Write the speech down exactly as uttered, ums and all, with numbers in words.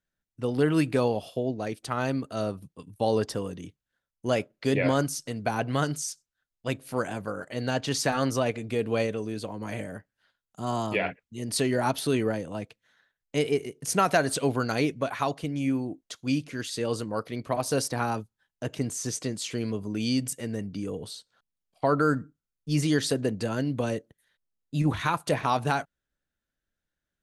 they'll literally go a whole lifetime of volatility, like good yeah. months and bad months, like forever. And that just sounds like a good way to lose all my hair. Um, yeah. And so you're absolutely right. Like it, it, it's not that it's overnight, but how can you tweak your sales and marketing process to have a consistent stream of leads and then deals? Harder, easier said than done, but you have to have that